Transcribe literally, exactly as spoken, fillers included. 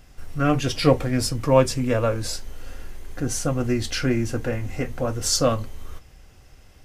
Now I'm just dropping in some brighter yellows because some of these trees are being hit by the sun.